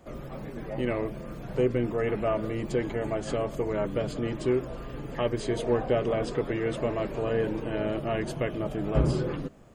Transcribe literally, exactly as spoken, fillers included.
You know, they've been great about me taking care of myself the way I best need to. Obviously, it's worked out the last couple of years by my play, and uh, I expect nothing less.